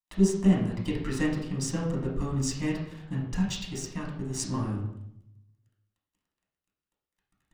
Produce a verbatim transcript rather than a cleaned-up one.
'Twas then that Kit presented himself at the pony's head and touched his hat with a smile.